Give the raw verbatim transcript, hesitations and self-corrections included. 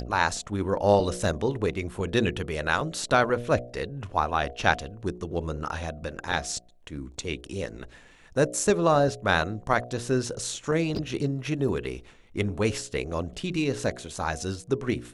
Last we were all assembled waiting for dinner to be announced, I reflected, while I chatted with the woman I had been asked to take in, that civilized man practices a strange ingenuity in wasting on tedious exercises the brief